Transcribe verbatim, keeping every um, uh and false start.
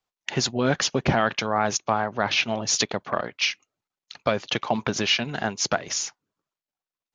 His works were characterized by a rationalistic approach, both to composition and space.